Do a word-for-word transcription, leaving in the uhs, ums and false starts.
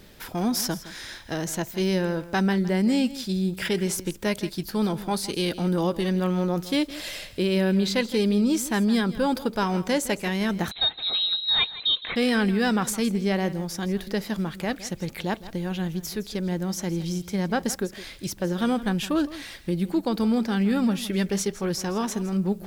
France. Euh, ça fait euh, pas mal d'années qu'il crée des spectacles et qui tournent en France et en Europe et même dans le monde entier. Et euh, Michel Kéléménis a mis un peu entre parenthèses sa carrière d'artiste. Créé un lieu à Marseille dédié à la danse, un lieu tout à fait remarquable qui s'appelle Clap. D'ailleurs, j'invite ceux qui aiment la danse à aller visiter là-bas parce qu'il se passe vraiment plein de choses. Mais du coup, quand on monte un lieu, moi je suis bien placée pour le savoir, ça demande beaucoup